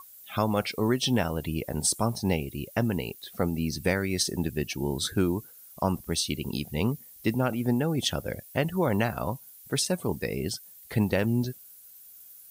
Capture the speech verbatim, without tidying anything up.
how much originality and spontaneity emanate from these various individuals who, on the preceding evening, did not even know each other, and who are now, for several days, condemned